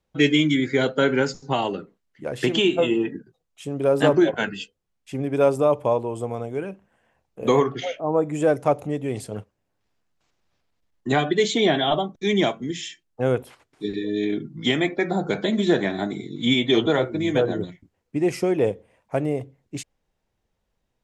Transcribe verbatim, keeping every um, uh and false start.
dediğin gibi fiyatlar biraz pahalı. Ya şimdi, Peki e, şimdi biraz daha buyur kardeşim. Şimdi biraz daha pahalı o zamana göre. E, Doğrudur. Ama, ama güzel, tatmin ediyor insanı. Ya bir de şey yani adam ün yapmış. Evet. E, yemekler de hakikaten güzel yani. Hani iyi ediyordur, hakkını yeme derler. Bir de şöyle hani